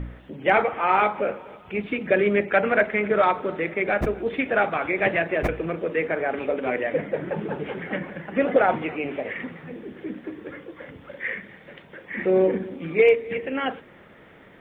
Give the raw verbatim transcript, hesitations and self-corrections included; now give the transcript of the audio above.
जब आप किसी गली में कदम रखेंगे और आपको देखेगा तो उसी तरह भागेगा जैसे हजरत उमर को देखकर घर में गलत भाग जाएगा। बिल्कुल आप यकीन करें। तो ये इतना